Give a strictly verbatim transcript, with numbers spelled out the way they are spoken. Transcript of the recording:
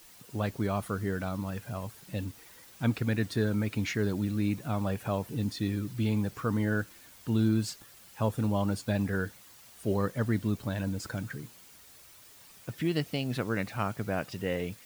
like we offer here at OnLife Health. And I'm committed to making sure that we lead OnLife Health into being the premier Blues health and wellness vendor for every Blue plan in this country. A few of the things that we're going to talk about today